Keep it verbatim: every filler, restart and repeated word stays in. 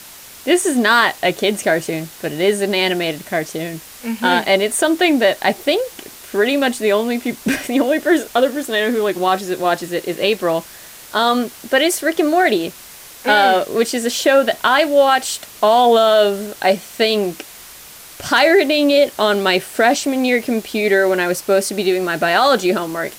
This is not a kid's cartoon, but it is an animated cartoon. Mm-hmm. Uh, and it's something that I think pretty much the only people, the only person, other person I know who like watches it, watches it is April. Um, but it's Rick and Morty, mm. uh, which is a show that I watched all of, I think, pirating it on my freshman year computer when I was supposed to be doing my biology homework.